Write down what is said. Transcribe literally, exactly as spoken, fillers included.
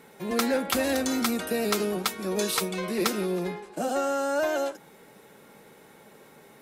ولو كان يطيروا يا واش نديروا.